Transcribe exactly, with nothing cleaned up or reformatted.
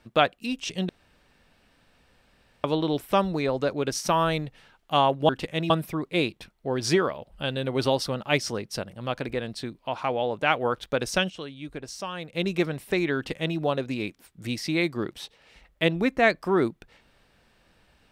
but each individual have a little thumb wheel that would assign uh, one to any one through eight or zero. And then there was also an isolate setting. I'm not going to get into how all of that works, but essentially you could assign any given fader to any one of the eight V C A groups. And with that group,